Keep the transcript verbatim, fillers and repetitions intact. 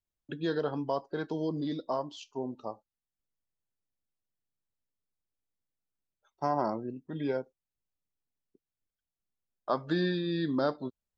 की अगर हम बात करें तो वो नील आर्मस्ट्रॉन्ग था। हाँ हाँ बिल्कुल यार। अभी मैं पूछ